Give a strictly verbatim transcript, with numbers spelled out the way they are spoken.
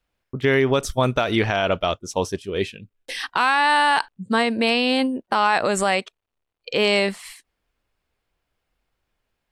Jerry, what's one thought you had about this whole situation? Uh, my main thought was like, if